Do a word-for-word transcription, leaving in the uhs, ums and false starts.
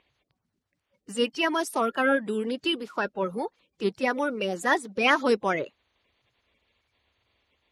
যেতিয়া মই চৰকাৰৰ দুৰ্নীতিৰ বিষয়ে পঢ়ো তেতিয়া মোৰ মেজাজ বেয়া হৈ পৰে।